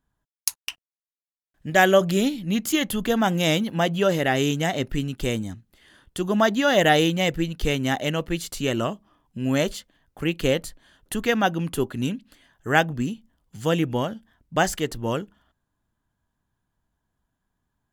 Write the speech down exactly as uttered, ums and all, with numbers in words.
Ndalogi, nitie tuke mang'eny ma ji ohero ahinya e piny Kenya. Tugo ma ji ohero ahinya e piny Kenya en opich tielo, ng'wech, kriket, tuke mag mtokni, rugby, volleyball, basketball,